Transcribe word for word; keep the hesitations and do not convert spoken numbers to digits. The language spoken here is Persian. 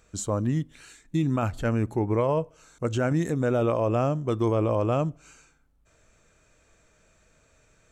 ثانی این محکمه کبرا و جمیع ملل عالم و دول عالم